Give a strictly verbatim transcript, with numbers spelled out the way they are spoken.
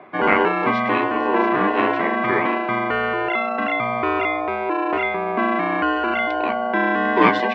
Well, this